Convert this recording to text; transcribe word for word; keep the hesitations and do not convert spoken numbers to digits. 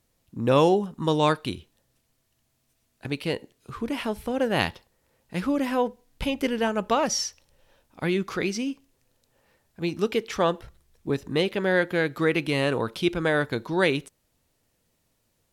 No malarkey. I mean, can, who the hell thought of that? And who the hell painted it on a bus? Are you crazy? I mean, look at Trump with Make America Great Again or Keep America Great.